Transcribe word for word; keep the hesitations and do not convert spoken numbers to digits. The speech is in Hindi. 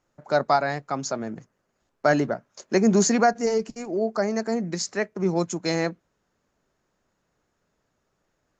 कर पा रहे हैं कम समय में, पहली बात। लेकिन दूसरी बात यह है कि वो कहीं ना कहीं डिस्ट्रैक्ट भी हो चुके हैं